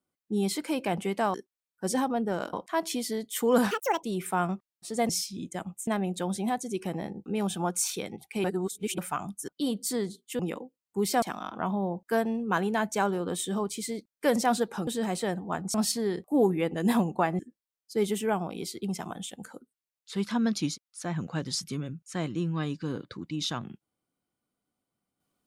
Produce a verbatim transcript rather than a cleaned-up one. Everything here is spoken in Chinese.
你也是可以感觉到。可是他们的他其实除了他住的地方是在西这样难民中心，他自己可能没有什么钱可以租一个房子，意志就有不像强啊。然后跟玛丽娜交流的时候，其实更像是朋友，就是还是很玩，像是雇员的那种关系，所以就是让我也是印象蛮深刻的。所以他们其实在很快的时间内在另外一个土地上